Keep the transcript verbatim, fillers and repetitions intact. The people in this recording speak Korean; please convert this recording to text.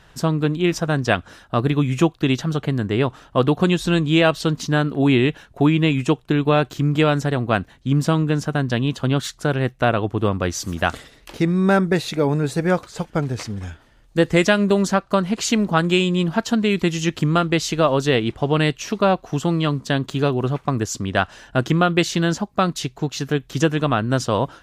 성근 일 사단장 어, 그리고 유족들이 참석했는데요. 어, 노컷뉴스는 이에 앞선 지난 오일 고인의 유족들과 김계환 사령관, 임성근 사단장이 저녁 식사를 했다라고 보도한 바 있습니다. 김만배 씨가 오늘 새벽 석방됐습니다. 네, 대장동 사건 핵심 관계인인 화천대유 대주주 김만배 씨가 어제 이 법원의 추가 구속영장 기각으로 석방됐습니다. 아, 김만배 씨는 석방 직후 기자들, 기자들과 만나서